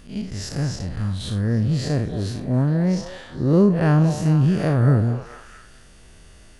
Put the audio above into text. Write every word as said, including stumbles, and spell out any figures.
He discussed it elsewhere. He said it was ornery, low down, and he ever heard of.